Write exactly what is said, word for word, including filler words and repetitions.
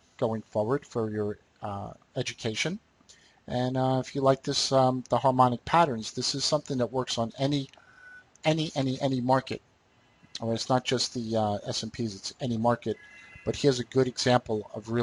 going forward for your uh, education. And uh, if you like this, um, the harmonic patterns, this is something that works on any, any, any, any market. Or it's not just the uh, S and Ps; it's any market. But here's a good example of really